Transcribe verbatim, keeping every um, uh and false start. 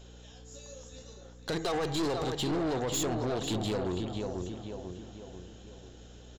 Когда водила протянула, во всем волки делают.